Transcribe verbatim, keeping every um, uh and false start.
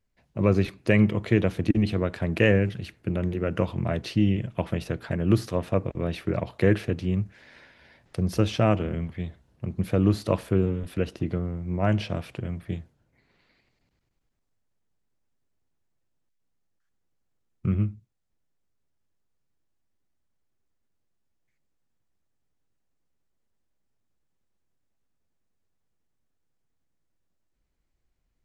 aber sich denkt, okay, da verdiene ich aber kein Geld, ich bin dann lieber doch im I T, auch wenn ich da keine Lust drauf habe, aber ich will auch Geld verdienen, dann ist das schade irgendwie. Und ein Verlust auch für vielleicht die Gemeinschaft irgendwie. Mhm.